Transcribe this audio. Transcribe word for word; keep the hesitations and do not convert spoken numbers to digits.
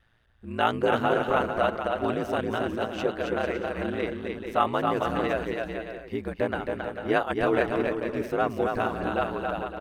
नांगरहार प्रांतात पोलिसांना लक्ष्य करणारे हल्ले सामान्य झाले आहेत. ही घटना या आठवड्यातील तिसरा मोठा हल्ला होता.